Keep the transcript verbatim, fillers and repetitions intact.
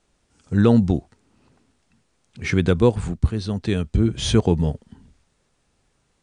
Lambeaux. Je vais d'abord vous présenter un peu ce roman.